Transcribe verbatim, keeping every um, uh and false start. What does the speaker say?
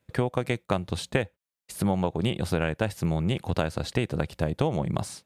強化月間として質問箱に寄せられた質問に答えさせていただきたいと思います。